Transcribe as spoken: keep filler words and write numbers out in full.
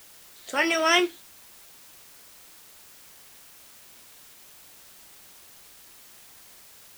twenty-one.